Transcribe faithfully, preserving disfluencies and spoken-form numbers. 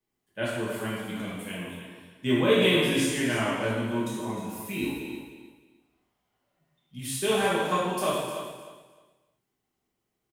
That's where friends become family. The away games this year now that we go to on the field, you still have a couple tough